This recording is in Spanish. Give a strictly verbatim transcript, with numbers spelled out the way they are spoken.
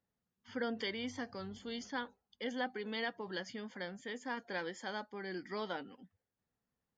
Fronteriza con Suiza, es la primera población francesa atravesada por el Ródano.